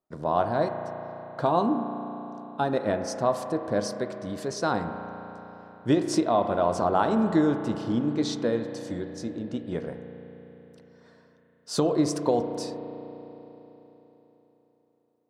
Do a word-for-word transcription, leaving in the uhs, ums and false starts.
Wahrheit kann eine ernsthafte Perspektive sein. Wird sie aber als alleingültig hingestellt, führt sie in die Irre. So ist Gott